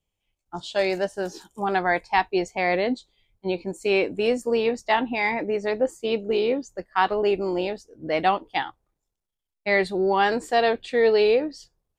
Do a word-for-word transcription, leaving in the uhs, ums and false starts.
I'll show you, this is one of our Tappy's Heritage. And you can see these leaves down here. These are the seed leaves, the cotyledon leaves. They don't count. Here's one set of true leaves.